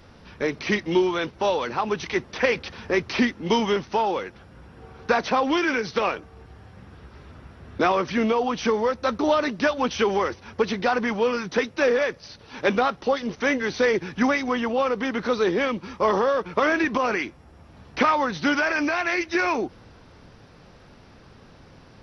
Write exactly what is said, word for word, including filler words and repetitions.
and keep moving forward. How much you can take and keep moving forward. That's how winning is done. Now, if you know what you're worth, now go out and get what you're worth. But you got to be willing to take the hits and not pointing fingers saying you ain't where you want to be because of him or her or anybody. Cowards do that, and that ain't you.